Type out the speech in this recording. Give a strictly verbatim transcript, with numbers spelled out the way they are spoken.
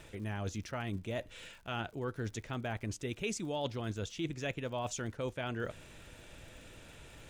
right now as you try and get uh, workers to come back and stay. Casey Wall joins us, Chief Executive Officer and co-founder